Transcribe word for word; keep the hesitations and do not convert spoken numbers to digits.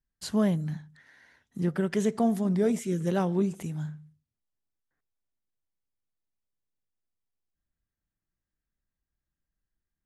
Suena. Yo creo que se confundió y si es de la última.